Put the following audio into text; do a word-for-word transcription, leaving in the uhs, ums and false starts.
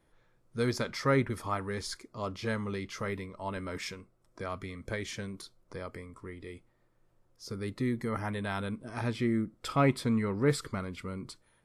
Those that trade with high risk are generally trading on emotion. They are being patient, they are being greedy. So they do go hand in hand, and as you tighten your risk management,